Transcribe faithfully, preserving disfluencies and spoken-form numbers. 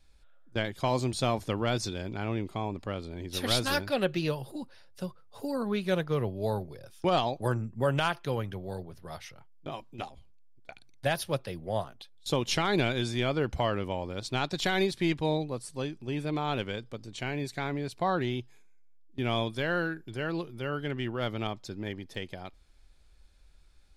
that calls himself the resident. I don't even call him the president. He's a There's resident. There's not going to be a who. The, who are we going to go to war with? Well, we're we're not going to war with Russia. No, no. That's what they want. So China is the other part of all this. Not the Chinese people. Let's leave them out of it. But the Chinese Communist Party, you know, they're they're they're going to be revving up to maybe take out